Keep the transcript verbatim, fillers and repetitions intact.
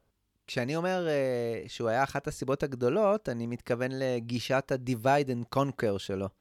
כשאני אומר uh, שהוא היה אחת הסיבות הגדולות, אני מתכוון לגישת ה-divide and conquer שלו.